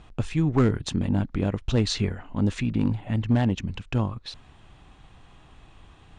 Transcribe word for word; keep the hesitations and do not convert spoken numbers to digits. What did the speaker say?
A few words may not be out of place here on the feeding and management of dogs.